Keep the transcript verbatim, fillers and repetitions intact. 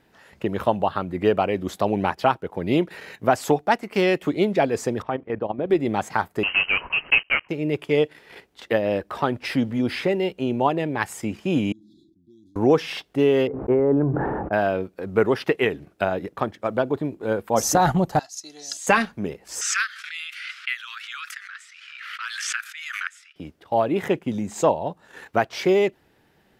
که میخوام با همدیگه برای دوستامون مطرح بکنیم و صحبتی که تو این جلسه میخوایم ادامه بدیم از هفته اینه که کانتریبیوشن ایمان مسیحی رشد علم به رشد علم بعد گفتیم فارسی سهم و تاثیر سهم سهم الهیات مسیحی، فلسفه مسیحی، تاریخ کلیسا و چه